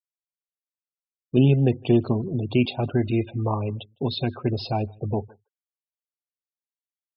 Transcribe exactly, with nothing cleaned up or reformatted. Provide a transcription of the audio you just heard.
William McDougall, in a detailed review for Mind, also criticized the book.